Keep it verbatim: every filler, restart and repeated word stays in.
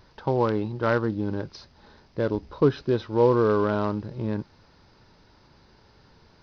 toy driver units that'll push this rotor around and